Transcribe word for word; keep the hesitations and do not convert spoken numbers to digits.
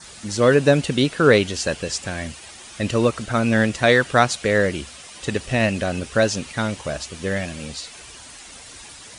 exhorted them to be courageous at this time, and to look upon their entire prosperity to depend on the present conquest of their enemies.